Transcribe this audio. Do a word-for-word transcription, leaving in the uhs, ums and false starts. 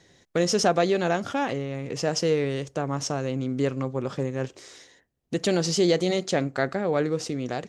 Con ese zapallo naranja eh, se hace esta masa de en invierno por lo general. De hecho, no sé si ella tiene chancaca o algo similar,